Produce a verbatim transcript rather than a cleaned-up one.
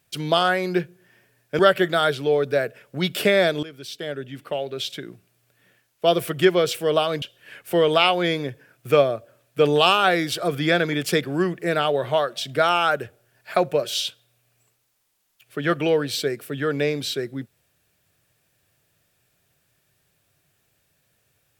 mind and recognize, Lord, that we can live the standard you've called us to. Father, forgive us for allowing, for allowing the, the lies of the enemy to take root in our hearts. God, help us. For your glory's sake, for your name's sake, we